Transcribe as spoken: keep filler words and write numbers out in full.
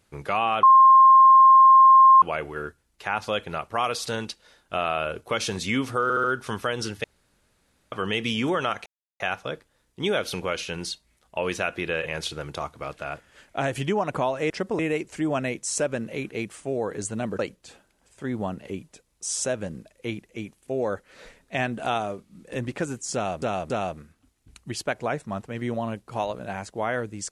God, why we're Catholic and not Protestant, uh, questions you've heard from friends and family, or maybe you are not Catholic and you have some questions. Always happy to answer them and talk about that. Uh, if you do want to call, eight eight eight, three one eight, seven eight eight four is the number. eight three one eight, seven eight eight four. And uh, and because it's uh, uh, um, Respect Life Month, maybe you want to call it and ask, why are these